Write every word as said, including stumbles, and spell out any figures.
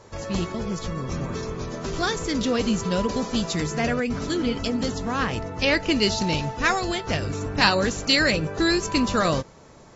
Vehicle history report. Plus, enjoy these notable features that are included in this ride: air conditioning, power windows, power steering, cruise control.